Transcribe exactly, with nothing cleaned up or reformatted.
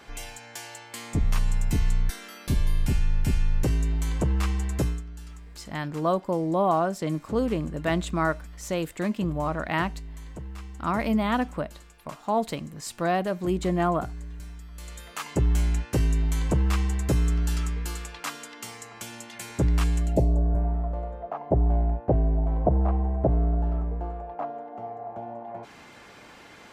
And local laws, including the Benchmark Safe Drinking Water Act, are inadequate for halting the spread of Legionella.